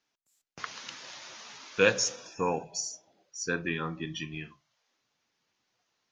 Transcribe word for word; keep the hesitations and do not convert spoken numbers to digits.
"That's Thorpe's," said the young engineer.